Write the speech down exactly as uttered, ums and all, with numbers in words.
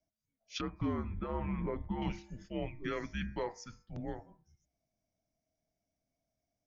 Chacun dans la gauche profonde gardée par cette torrent.